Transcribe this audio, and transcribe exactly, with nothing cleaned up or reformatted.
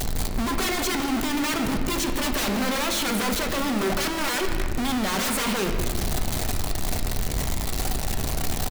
दुकानाच्या भिंतींवर भित्तिचित्र काढणाऱ्या शेजारच्या काही लोकांवर मी नाराज आहे.